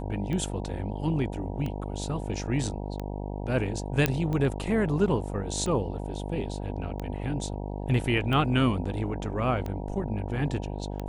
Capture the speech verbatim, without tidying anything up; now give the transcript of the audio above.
been useful to him only through weak or selfish reasons. That is, that he would have cared little for his soul if his face had not been handsome, and if he had not known that he would derive important advantages